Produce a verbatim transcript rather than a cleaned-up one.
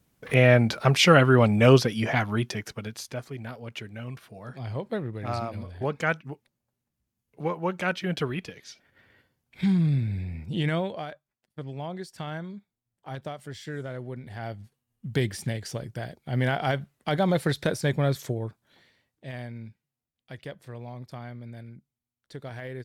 And I'm sure everyone knows that you have retics, but it's definitely not what you're known for. I hope everybody doesn't um, know that. What got what what got you into retics? Hmm. You know, I, for the longest time, I thought for sure that I wouldn't have big snakes like that. I mean, I I've, I got my first pet snake when I was four, and I kept for a long time, and then took a hiatus